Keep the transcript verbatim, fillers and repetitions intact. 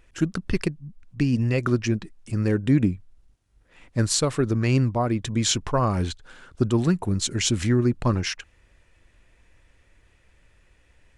Should the picket be negligent in their duty and suffer the main body to be surprised, the delinquents are severely punished.